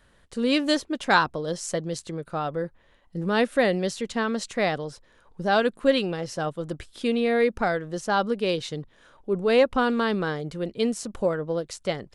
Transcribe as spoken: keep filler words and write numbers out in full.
"To leave this metropolis," said Mister Micawber, "and my friend Mister Thomas Traddles, without acquitting myself of the pecuniary part of this obligation, would weigh upon my mind to an insupportable extent.